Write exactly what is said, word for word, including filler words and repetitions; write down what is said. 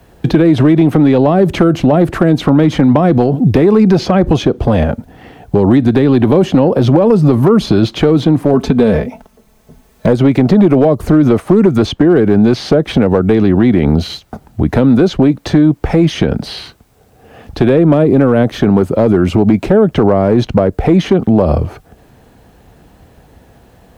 Today's reading from the Alive Church Life Transformation Bible Daily Discipleship Plan. We'll read the daily devotional as well as the verses chosen for today. As we continue to walk through the fruit of the Spirit in this section of our daily readings, we come this week to patience. Today, my interaction with others will be characterized by patient love.